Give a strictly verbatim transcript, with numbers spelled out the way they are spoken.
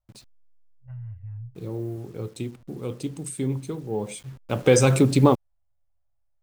É o, é o tipo, é o tipo de filme que eu gosto. Apesar que ultimamente